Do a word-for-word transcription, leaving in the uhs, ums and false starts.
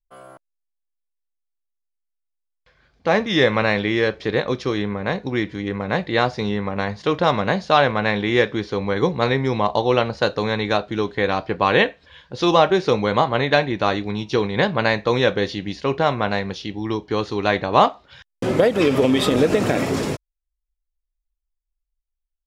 တိုင်းပြည်ရဲ့မန်နိုင်လေးရက်ဖြစ်တဲ့အုပ်ချုပ်ရေးမန်နိုင်ဥပဒေပြုရေးမန်နိုင်တရားစီရင်ရေးမန်နိုင်စတုထမန်နိုင်စားတဲ့မန်နိုင်လေးရက်တွေ့ဆုံပွဲကိုမန္တလေးမြို့မှာဩဂုတ်လ၂၃ရက်နေ့ကပြုလုပ်ခဲ့တာဖြစ်ပါတယ်။အဆိုပါတွေ့ဆုံပွဲမှာမန္တလေးတိုင်းဒေသကြီးဝန်ကြီးချုပ်အနေနဲ့မန်နိုင်၃ရက်ပဲရှိပြီးစတုထမန်နိုင်မရှိဘူးလို့ပြောဆိုလိုက်တာပါ။ Right to information လက်သင့်ခံ